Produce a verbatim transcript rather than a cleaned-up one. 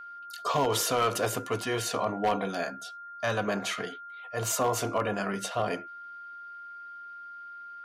Cole served as a producer on "Wonderland", "Elementary", and "Songs in Ordinary Time".